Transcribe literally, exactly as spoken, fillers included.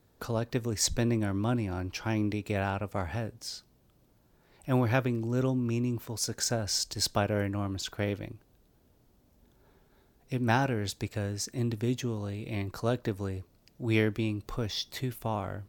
collectively spending our money on trying to get out of our heads. And we're having little meaningful success despite our enormous craving. It matters because individually and collectively, we are being pushed too far